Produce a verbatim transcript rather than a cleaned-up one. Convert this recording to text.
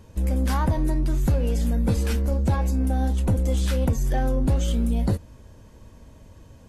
更怕他们 to freeze， 满地石头大 too much， 不得谁的 slow motion， yeah